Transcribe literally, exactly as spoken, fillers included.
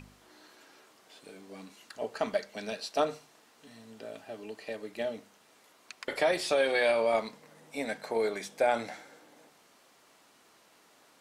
So um, I'll come back when that's done and uh, have a look how we're going. Okay, so our um, inner coil is done.